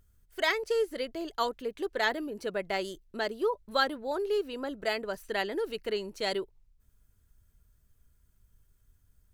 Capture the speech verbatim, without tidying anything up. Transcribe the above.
Franchise retail అవుట్లెట్లు ప్రారంభించబడ్డాయి మరియు వారు only Vimal brand వస్త్రాలను విక్రయించారు.